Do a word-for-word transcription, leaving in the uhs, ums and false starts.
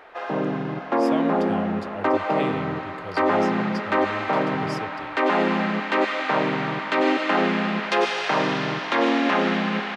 Some towns are decaying because residents have moved to the city.